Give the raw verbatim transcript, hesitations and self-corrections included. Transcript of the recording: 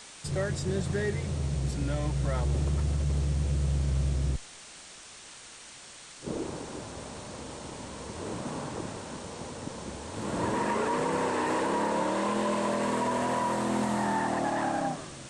Starts in this baby, it's no problem.